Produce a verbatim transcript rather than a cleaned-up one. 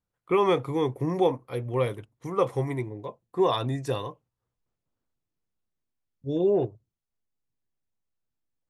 그러면 그건 공범, 아니 뭐라 해야 돼? 둘 다 범인인 건가? 그건 아니지 않아? 오,